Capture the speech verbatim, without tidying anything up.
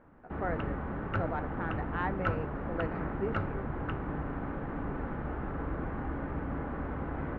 further. So by the time that I made selections this year,